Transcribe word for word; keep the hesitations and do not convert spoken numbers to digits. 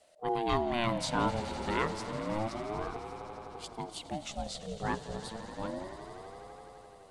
When the young man startled advanced and moved away, stood speechless and breathless with wonder.